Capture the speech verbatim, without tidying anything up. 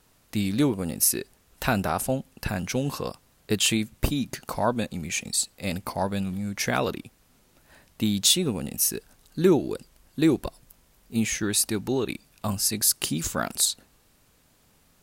第六个关键词，碳达峰、碳中和 achieve peak carbon emissions and carbon neutrality。第七个关键词，六稳、六保 ensure stability on six key fronts。